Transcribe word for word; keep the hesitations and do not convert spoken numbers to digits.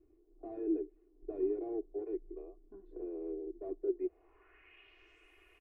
A L F. Da, erau corect, da? Așa. Dată din